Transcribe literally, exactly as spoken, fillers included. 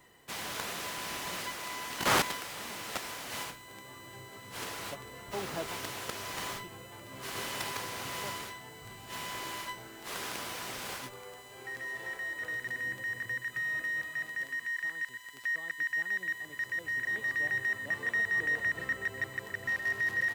Described examining an explosive mixture, then number four.